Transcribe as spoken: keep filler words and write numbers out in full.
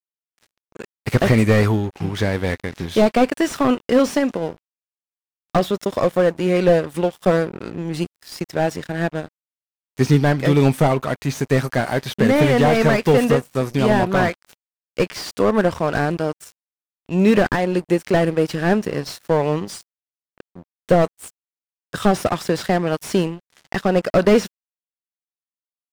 Ik heb geen idee hoe, hoe zij werken. Dus. Ja, kijk, het is gewoon heel simpel. Als we het toch over die hele vlogger muzieksituatie gaan hebben. Het is niet mijn bedoeling om vrouwelijke artiesten tegen elkaar uit te spelen. Nee, ik vind het juist nee, heel tof dat, dit, dat het nu ja, allemaal kan. Maar ik, ik stoor me er gewoon aan dat nu er eindelijk dit kleine beetje ruimte is voor ons. Dat gasten achter de schermen dat zien. En gewoon denken, oh deze